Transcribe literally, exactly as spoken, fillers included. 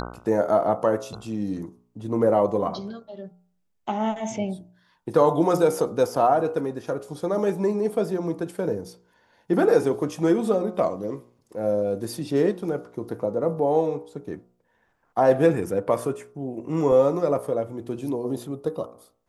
que tem a, a parte de, de numeral do De lado. número. Ah, Isso. sim. Então, algumas dessa, dessa área também deixaram de funcionar, mas nem, nem fazia muita diferença. E beleza, eu continuei usando e tal, né? Ah, desse jeito, né? Porque o teclado era bom, isso aqui. Aí, beleza. Aí passou, tipo, um ano, ela foi lá e vomitou de novo em cima do teclado.